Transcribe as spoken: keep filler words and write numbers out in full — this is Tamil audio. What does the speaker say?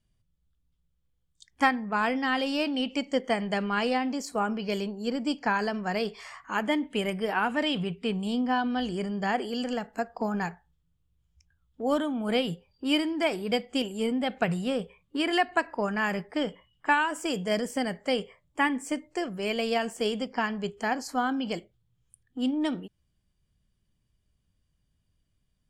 தன் வாழ்நாளையே நீட்டித்து தந்த மாயாண்டி சுவாமிகளின் இறுதி காலம் வரை அதன் பிறகு அவரை விட்டு நீங்காமல் இருந்தார் இல்லப்ப கோனார். ஒரு முறை இருந்த இடத்தில் இருந்தபடியே இருளப்ப கோனாருக்கு காசி தரிசனத்தை தன் சித்து வேலையால் செய்து காண்பித்தார் சுவாமிகள். இன்னும்